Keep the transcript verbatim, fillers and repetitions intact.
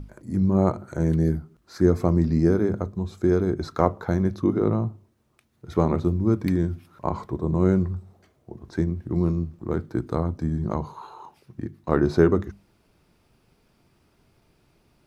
immer eine sehr familiäre Atmosphäre. Es gab keine Zuhörer. Es waren also nur die acht oder neun oder zehn jungen Leute da, die auch alle selber gespielt haben.